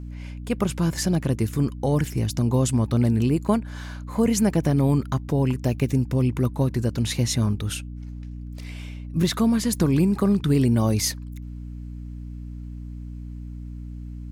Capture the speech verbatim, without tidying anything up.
και προσπάθησαν να κρατηθούν όρθια στον κόσμο των ενηλίκων χωρίς να κατανοούν απόλυτα και την πολυπλοκότητα των σχέσεών τους. Βρισκόμαστε στο Λίνκολν του Illinois.